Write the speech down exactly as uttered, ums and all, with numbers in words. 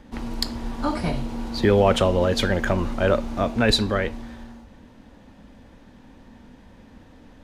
Okay. So you'll watch all the lights are going to come right up, up nice and bright.